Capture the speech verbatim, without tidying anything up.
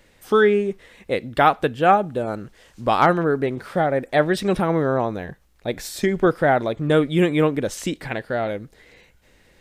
free. It got the job done. But I remember it being crowded every single time we were on there. Like, super crowded. Like, no, you don't, you don't get a seat kind of crowded.